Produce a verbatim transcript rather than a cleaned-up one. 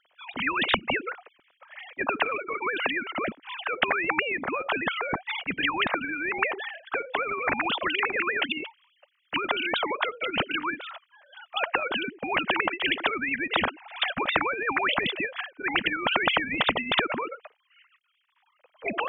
Это транспортное средство, которое имеет два колеса и приводится в движение, как правило, мускульной энергии. В это же самокат также приводится. А также может иметь электродвигатель максимальной мощности, не превышающей двести пятьдесят ватт.